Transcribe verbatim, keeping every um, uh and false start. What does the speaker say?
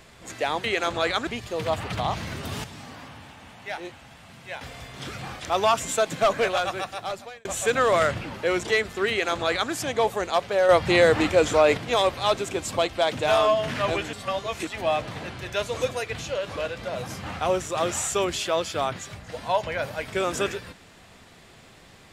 It's down me, and I'm like, I'm gonna beat kills off the top. Yeah. It, yeah. I lost the set that way last week. I was playing Incineroar. It was game three, and I'm like, I'm just gonna go for an up air up here because, like, you know, I'll just get spiked back down. No, no, Wizard Smell lifts you up. It, it doesn't look like it should, but it does. I was, I was so shell shocked. Well, oh my god! Because I'm such a